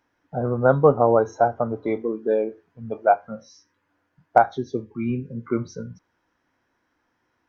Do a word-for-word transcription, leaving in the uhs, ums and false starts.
I remember how I sat on the table there in the blackness, patches of green and crimson.